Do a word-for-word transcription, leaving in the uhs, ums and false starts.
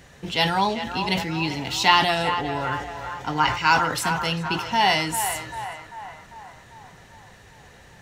in general, even if you're using a shadow or a light powder or something, because